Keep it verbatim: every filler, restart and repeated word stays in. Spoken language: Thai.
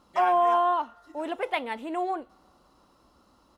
เอออุ้ยแล้วไปแต่งงานที่นู่น